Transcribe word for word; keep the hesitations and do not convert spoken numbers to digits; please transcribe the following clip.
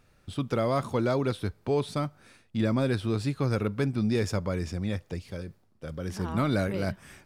Su trabajo, Laura, su esposa y la madre de sus dos hijos, de repente un día desaparece. Mira esta hija de... Aparece, ah, ¿no? La, la,